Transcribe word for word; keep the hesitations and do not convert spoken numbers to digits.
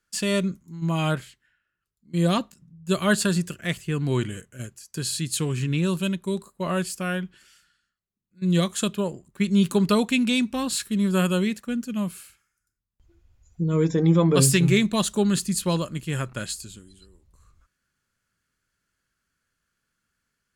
zijn, maar ja, de artstyle ziet er echt heel mooi uit. Het is iets origineel, vind ik ook, qua artstyle. Ja, ik zat wel... Ik weet niet, komt dat ook in Game Pass? Ik weet niet of je dat weet, Quentin, of... Nou, weet ik niet van buiten. Als het in Game Pass komt, is het iets wel dat ik een keer ga testen, sowieso.